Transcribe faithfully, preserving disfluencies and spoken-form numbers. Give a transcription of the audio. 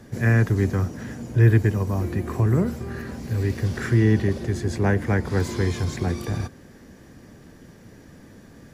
Add with a little bit about the color, then we can create it. This is lifelike restorations like that.